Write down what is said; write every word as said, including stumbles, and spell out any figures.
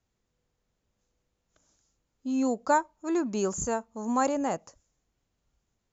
юка влюбился в маринет